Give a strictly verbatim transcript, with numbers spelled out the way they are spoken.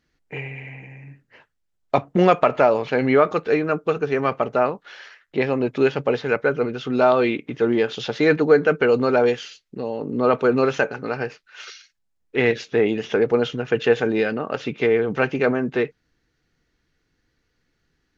Eh, a- un apartado. O sea, en mi banco hay una cosa que se llama apartado, que es donde tú desapareces la plata, metes a un lado y, y te olvidas. O sea, sigue en tu cuenta, pero no la ves. No, no la puedes, no la sacas, no la ves. Este, y le le pones una fecha de salida, ¿no? Así que prácticamente